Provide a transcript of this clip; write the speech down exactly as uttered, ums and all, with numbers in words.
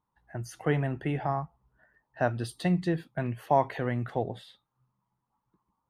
and screaming piha have distinctive and far-carrying calls.